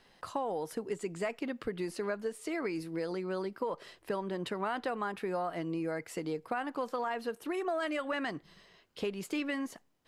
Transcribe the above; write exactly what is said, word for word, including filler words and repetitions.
Coles, who is executive producer of the series. Really, really cool. Filmed in Toronto, Montreal, and New York City. It chronicles the lives of three millennial women. Katie Stevens,